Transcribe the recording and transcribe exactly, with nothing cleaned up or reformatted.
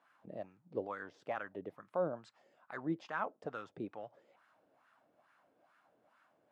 and the lawyers scattered to different firms, I reached out to those people